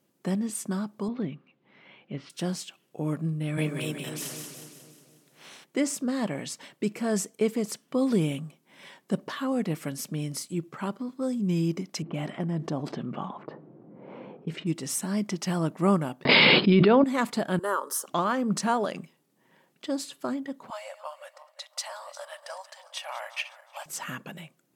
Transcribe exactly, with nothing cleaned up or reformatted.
then it's not bullying. It's just ordinary meanness. This matters because if it's bullying, the power difference means you probably need to get an adult involved. If you decide to tell a grown-up, you don't have to announce, "I'm telling." Just find a quiet moment to tell an adult in charge what's happening.